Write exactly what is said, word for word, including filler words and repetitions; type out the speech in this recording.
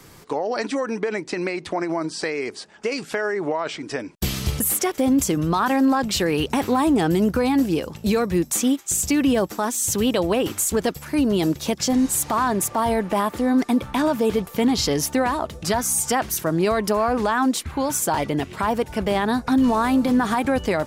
goal, and Jordan Binnington made twenty-one saves. Dave Ferry, Washington. Step into modern luxury at Langham in Grandview. Your boutique Studio Plus suite awaits with a premium kitchen, spa-inspired bathroom, and elevated finishes throughout. Just steps from your door, lounge poolside in a private cabana, unwind in the hydrotherapy